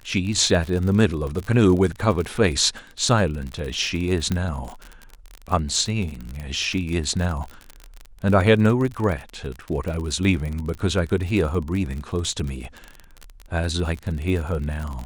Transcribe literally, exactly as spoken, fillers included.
She sat in the middle of the canoe with covered face, silent as she is now, unseeing as she is now, and I had no regret at what I was leaving because I could hear her breathing close to me, as I can hear her now.